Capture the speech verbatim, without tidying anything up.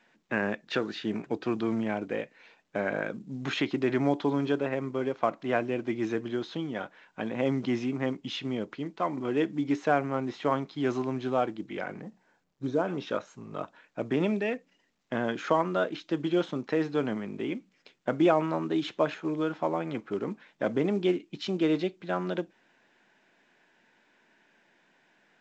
e, çalışayım oturduğum yerde. E, bu şekilde remote olunca da hem böyle farklı yerleri de gezebiliyorsun ya. Hani hem gezeyim hem işimi yapayım. Tam böyle bilgisayar mühendisi şu anki yazılımcılar gibi yani. Güzelmiş aslında. Ya benim de e, şu anda işte biliyorsun tez dönemindeyim. Ya bir yandan da iş başvuruları falan yapıyorum. Ya benim ge- için gelecek planları